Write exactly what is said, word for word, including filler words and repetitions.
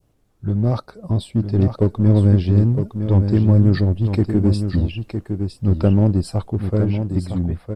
Le marque ensuite l'époque mérovingienne, dont témoignent aujourd'hui quelques vestiges, notamment des sarcophages exhumés.